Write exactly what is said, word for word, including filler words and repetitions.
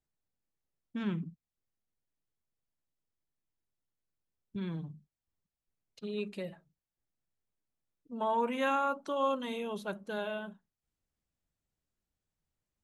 हम्म। हम्म। ठीक है। मौर्य तो नहीं हो सकता है।